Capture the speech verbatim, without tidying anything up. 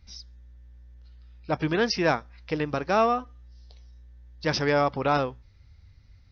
La primera ansiedad que le embargaba ya se había evaporado.